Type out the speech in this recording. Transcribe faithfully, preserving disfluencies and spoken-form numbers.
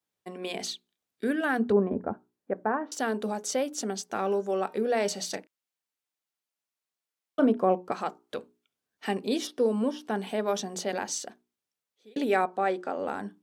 mies. Yllään tunika ja päässään tuhatseitsemänsataaluvulla yleisessä kolmikolkkahattu. Hän istuu mustan hevosen selässä, hiljaa paikallaan,